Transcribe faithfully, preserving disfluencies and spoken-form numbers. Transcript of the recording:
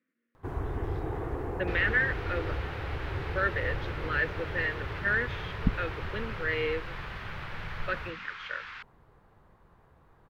The manor of Burbage lies within the parish of Wingrave, Buckinghamshire.